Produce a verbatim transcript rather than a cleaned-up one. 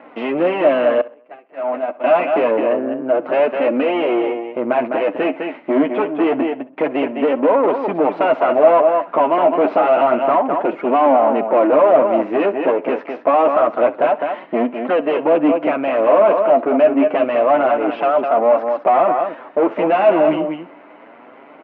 J'ai né euh, quand on apprend que notre être aimé est, est maltraité. Il y a eu tout des, que des débats aussi pour ça, à savoir comment on peut s'en rendre compte, que souvent on n'est pas là, on visite, qu'est-ce qui se passe entre-temps. Il y a eu tout le débat des caméras, est-ce qu'on peut mettre des caméras dans les chambres, savoir ce qui se passe. Au final, oui.